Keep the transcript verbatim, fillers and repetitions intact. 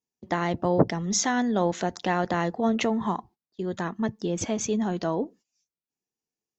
大埔錦山路佛教大光中學要搭乜嘢車先去到